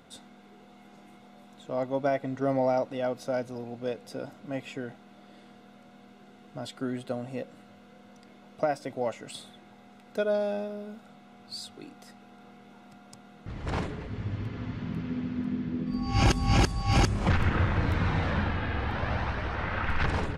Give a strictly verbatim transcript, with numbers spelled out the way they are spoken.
So I'll go back and Dremel out the outsides a little bit to make sure my screws don't hit plastic washers. Ta-da! Sweet.